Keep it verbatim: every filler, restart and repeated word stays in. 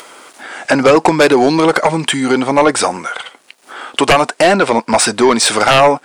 En welkom bij de wonderlijke avonturen van Alexander. Tot aan het einde van het Macedonische verhaal